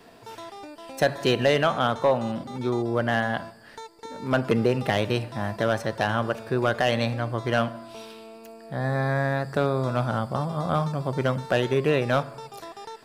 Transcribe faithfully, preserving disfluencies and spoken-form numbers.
ชัดเจนเลยเนาะอ่ากล้องอยู่นะมันเป็นเด่นไกลดิอ่าแต่ว่าสายตาเขาบัดคือว่าใกล้นี่เนาะพอพี่น้องอ่าโตเนาะเอาเอาเอาเนาะพอพี่น้องไปเรื่อยๆเนาะ